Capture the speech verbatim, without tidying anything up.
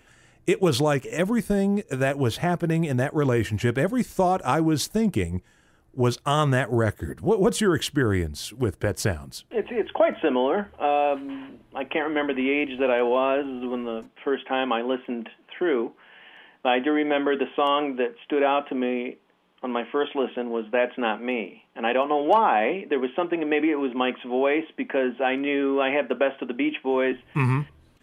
It was like everything that was happening in that relationship, every thought I was thinking was on that record. What, what's your experience with Pet Sounds? It's it's quite similar. Um, I can't remember the age that I was when the first time I listened through. I do remember the song that stood out to me on my first listen was That's Not Me. And I don't know why. There was something, maybe it was Mike's voice, because I knew I had the best of the Beach Boys. Mm-hmm.